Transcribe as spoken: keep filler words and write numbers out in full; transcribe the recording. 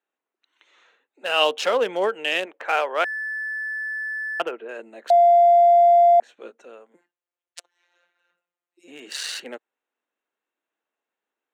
Now, Charlie Morton and Kyle Wright to head next, but um, yeesh, you know.